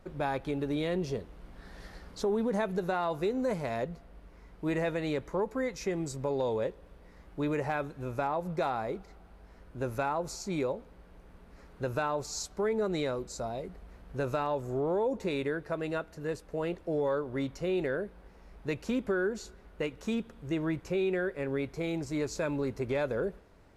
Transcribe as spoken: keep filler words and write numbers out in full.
back into the engine. So we would have the valve in the head, we'd have any appropriate shims below it, we would have the valve guide, the valve seal, the valve spring on the outside, the valve rotator coming up to this point or retainer, the keepers that keep the retainer and retains the assembly together,